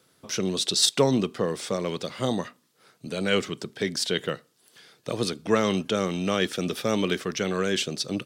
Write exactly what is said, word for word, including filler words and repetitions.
option was to stun the poor fellow with a hammer, and then out with the pig sticker. That was a ground-down knife in the family for generations, and